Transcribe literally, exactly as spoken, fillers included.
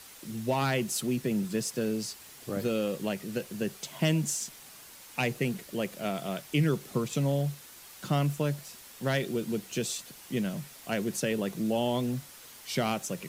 wide sweeping vistas, right. the like the the tense, I think like uh, uh, interpersonal conflict, right? With with just you know, I would say like long shots, like